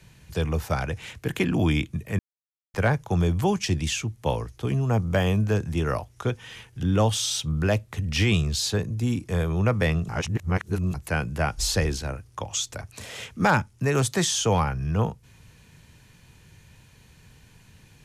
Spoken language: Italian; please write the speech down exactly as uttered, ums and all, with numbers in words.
poterlo fare, perché lui entra come voce di supporto in una band di rock, Los Black Jeans, di eh, una band nata da César Costa. Ma nello stesso anno